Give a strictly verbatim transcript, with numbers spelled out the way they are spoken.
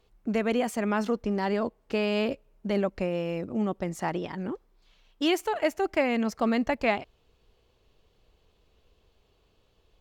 debería ser más rutinario que de lo que uno pensaría, ¿no? Y esto, esto que nos comenta que